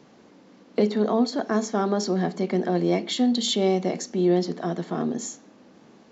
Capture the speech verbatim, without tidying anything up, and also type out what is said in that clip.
It will also ask farmers who have taken early action to share their experience with other farmers.